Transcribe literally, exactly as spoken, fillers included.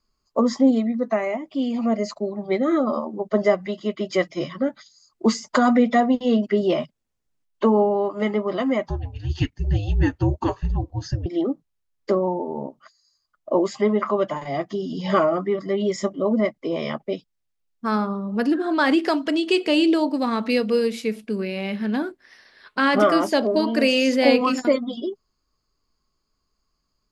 और उसने ये भी बताया कि हमारे स्कूल में ना वो पंजाबी के टीचर थे, है ना, उसका बेटा भी यहीं पे ही है। तो मैंने बोला मैं तो नहीं मिली, कहती नहीं मैं तो काफी लोगों से मिली हूँ। तो उसने मेरे को बताया कि हाँ भी मतलब ये सब लोग रहते हैं यहाँ पे। हाँ, मतलब हमारी कंपनी के कई लोग वहां पे अब शिफ्ट हुए हैं, है ना। आजकल हाँ सबको स्कूल क्रेज है कि स्कूल से हम। भी